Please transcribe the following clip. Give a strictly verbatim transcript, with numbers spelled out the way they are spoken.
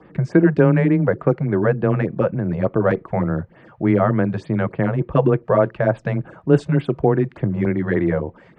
Consider donating by clicking the red donate button in the upper right corner. We are Mendocino County Public Broadcasting, listener-supported community radio.